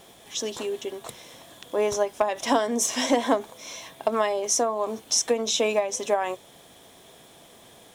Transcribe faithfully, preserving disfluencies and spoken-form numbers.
actually huge and weighs like five tons um, of my, so I'm just going to show you guys the drawing.